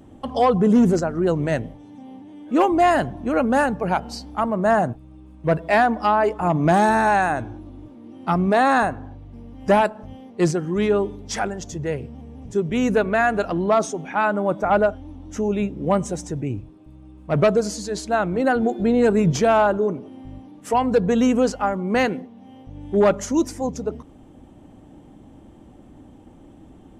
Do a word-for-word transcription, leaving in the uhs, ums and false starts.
Not all believers are real men. You're a man. You're a man perhaps. I'm a man. But am I a man? A man. That is a real challenge today. To be the man that Allah subhanahu wa ta'ala truly wants us to be. My brothers and sisters in Islam, min al-mu'minina rijalun. From the believers are men who are truthful to the